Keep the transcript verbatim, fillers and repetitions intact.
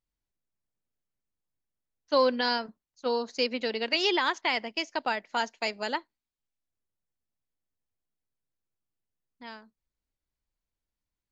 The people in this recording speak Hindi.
सोना। सो सेफ ही चोरी करते हैं। ये लास्ट आया था क्या इसका पार्ट, फास्ट फाइव वाला? हाँ।